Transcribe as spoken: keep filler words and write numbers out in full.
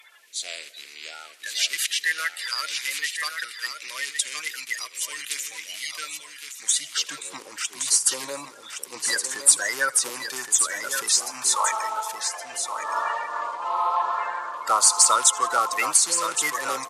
Der Schriftsteller Karl Heinrich Wackel bringt neue Töne in die Abfolge von Liedern, Musikstücken und Spielszenen und wird für zwei Jahrzehnte zu einer festen Säule. Das Salzburger Adventssingen geht einem